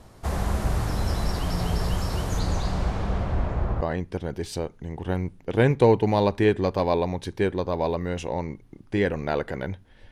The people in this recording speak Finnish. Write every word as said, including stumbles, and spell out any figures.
Internetissä niin kuin rentoutumalla tietyllä tavalla, mutta sitten tietyllä tavalla myös on tiedon nälkäinen.